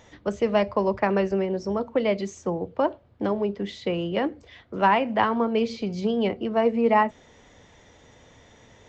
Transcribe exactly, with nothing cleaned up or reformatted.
Você vai colocar mais ou menos uma colher de sopa, não muito cheia, vai dar uma mexidinha e vai virar